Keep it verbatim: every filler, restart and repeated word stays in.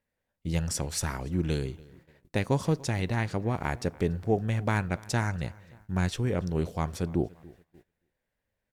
ยังสาวๆอยู่เลยแต่ก็เข้าใจได้ครับว่าอาจจะเป็นพวกแม่บ้านรับจ้างเนี่ยมาช่วยอำนวยความสะดวก